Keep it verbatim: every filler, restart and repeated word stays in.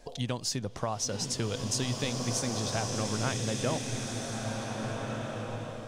You don't see the process to it, and so you think these things just happen overnight, and they don't.